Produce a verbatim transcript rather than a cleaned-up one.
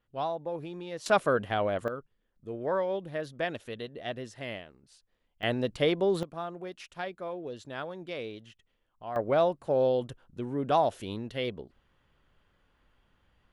While Bohemia suffered, however, the world has benefited at his hands, and the tables upon which Tycho was now engaged are well called the Rudolphine table.